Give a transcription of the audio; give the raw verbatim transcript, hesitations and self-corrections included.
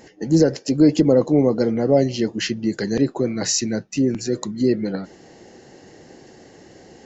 Yagize ati “Tigo ikimara kumpamagara nabanje gushidikanya ariko sinatinze kubyemera.